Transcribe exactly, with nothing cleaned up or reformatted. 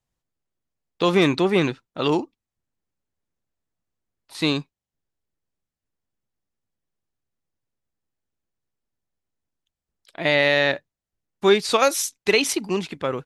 Tô ouvindo, tô ouvindo. Alô? Sim. É... Foi só as três segundos que parou.